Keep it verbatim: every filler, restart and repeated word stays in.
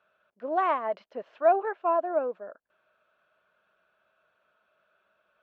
glad to throw her father over.